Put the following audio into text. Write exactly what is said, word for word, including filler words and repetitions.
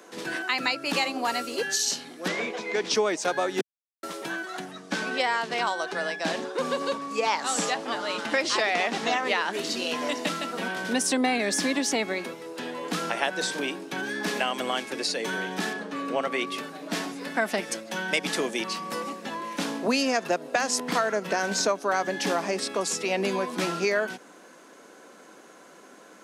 I might be getting one of each. One of each? Good choice. How about you? Yeah, they all look really good. Yes. Oh, definitely. For sure. Very yeah. appreciated. Mister Mayor, sweet or savory? I had the sweet. Now I'm in line for the savory. One of each. Perfect. Maybe two of each. We have the best part of Don Soffer Aventura High School standing with me here.